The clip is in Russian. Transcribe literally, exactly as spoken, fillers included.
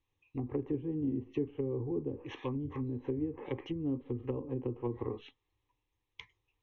На протяжении истекшего года Исполнительный совет активно обсуждал этот вопрос.